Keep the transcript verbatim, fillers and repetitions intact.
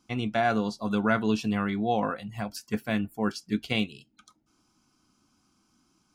many battles of the Revolutionary War and helped defend Fort Duquesne.